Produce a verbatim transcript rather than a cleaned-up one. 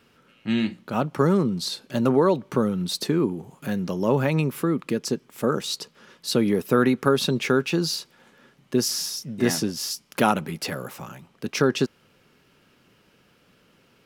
Mm. God prunes, and the world prunes too, and the low-hanging fruit gets it first. So your thirty-person churches, this this yeah. has got to be terrifying. The churches.